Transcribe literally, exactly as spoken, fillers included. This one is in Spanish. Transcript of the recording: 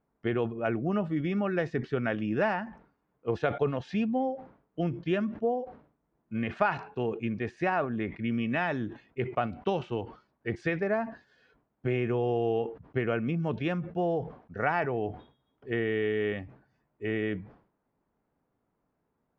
pero algunos vivimos la excepcionalidad, o sea, conocimos un tiempo nefasto, indeseable, criminal, espantoso, etcétera, pero, pero al mismo tiempo raro, eh, eh,